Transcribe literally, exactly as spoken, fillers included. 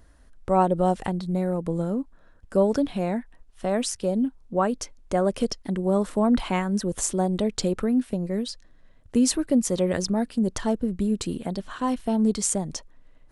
broad above and narrow below, golden hair, fair skin, white, delicate, and well-formed hands with slender, tapering fingers. These were considered as marking the type of beauty and of high family descent.